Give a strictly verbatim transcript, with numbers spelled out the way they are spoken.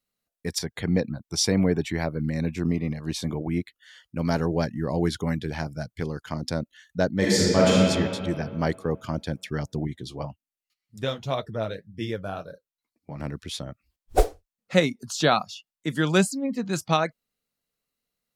it's a commitment. The same way that you have a manager meeting every single week, no matter what, you're always going to have that pillar content. That makes it much easier to do that micro content throughout the week as well. Don't talk about it, be about it. one hundred percent. Hey, it's Josh. If you're listening to this podcast,